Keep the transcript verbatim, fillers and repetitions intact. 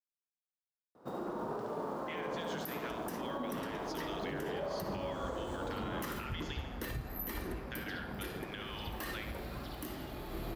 Yeah, it's interesting how far behind some of those areas are over time. Obviously better, but no, like,